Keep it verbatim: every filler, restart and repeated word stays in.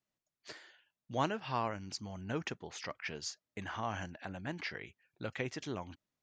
One of Haren's more notable structures is Haren Elementary, located along